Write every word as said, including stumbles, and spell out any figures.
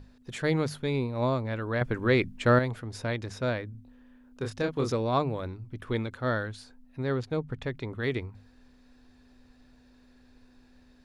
The train was swinging along at a rapid rate, jarring from side to side. The step was a long one between the cars, and there was no protecting grating.